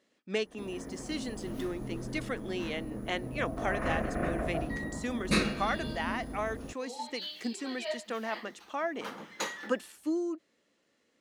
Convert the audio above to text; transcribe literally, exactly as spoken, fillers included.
making these decisions and doing things differently. And, and you know, part of that is motivating consumers. And part of that are choices that consumers just don't have much part in. But food